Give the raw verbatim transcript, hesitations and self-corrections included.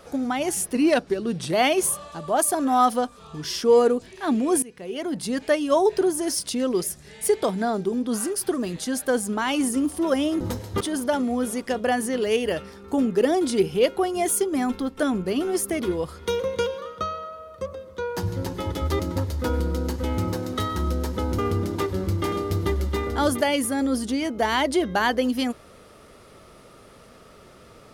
Com maestria pelo jazz, a bossa nova, o choro, a música erudita e outros estilos, se tornando um dos instrumentistas mais influentes da música brasileira, com grande reconhecimento também no exterior. Aos dez anos de idade, Baden venceu